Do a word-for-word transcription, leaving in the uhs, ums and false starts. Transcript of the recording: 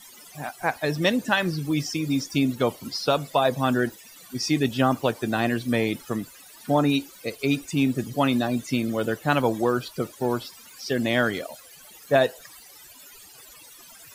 as many times as we see these teams go from sub five hundred, we see the jump like the Niners made from twenty eighteen to twenty nineteen, where they're kind of a worst to first scenario. That